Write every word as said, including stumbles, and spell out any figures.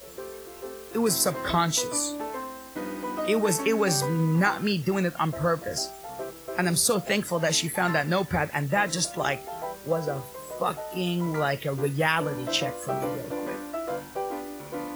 it was subconscious. It was, it was not me doing it on purpose. And I'm so thankful that she found that notepad, and that just like was a fucking like a reality check for me real quick.